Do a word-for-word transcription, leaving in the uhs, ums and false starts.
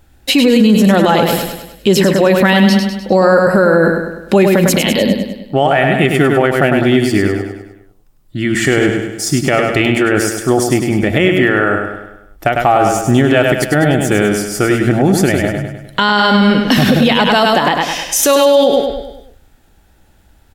she really needs in her life is her boyfriend or her boyfriend stand-in. Well, and if your boyfriend leaves you, you should seek out dangerous, thrill-seeking behavior that cause near-death experiences so that you can hallucinate him. Um, yeah, about that. So